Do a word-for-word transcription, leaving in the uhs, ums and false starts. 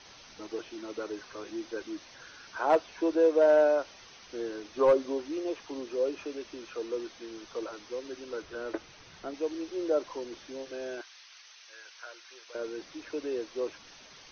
داداش اینا در اصلاحی جدید حذف شده و جایگزینش پروژه‌ای شده که انشالله بتونیم این سال انجام بدیم و جذب انجام بدیم. این در کمیسیون تلفیق بررسی شده، اجرا شده.